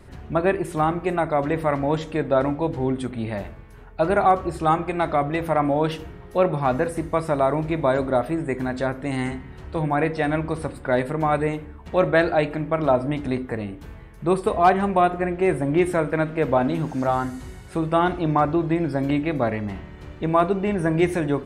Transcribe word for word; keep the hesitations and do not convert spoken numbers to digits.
मगर इस्लाम के नाकाबिले फरामोश किरदारों को भूल चुकी है। अगर आप इस्लाम के नाकाबिले फरामोश और बहादुर सिपा सलारों की बायोग्राफीज़ देखना चाहते हैं तो हमारे चैनल को सब्सक्राइब फरमा दें और बेल आइकन पर लाजमी क्लिक करें। दोस्तों, आज हम बात करेंगे जंगी सल्तनत के बानी हुक्मरान सुल्तान इमादुद्दीन जंगी के बारे में। इमादुद्दीन जंगी सल्जूकी